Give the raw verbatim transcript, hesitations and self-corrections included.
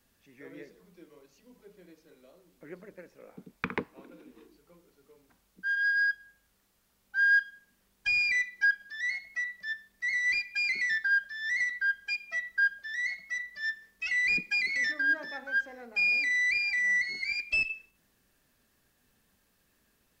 Si je non, viens... Écoutez, bon, si vous préférez celle-là... Je préfère celle-là. Alors, attendez, c'est comme... C'est comme... C'est mieux avec celle-là, hein.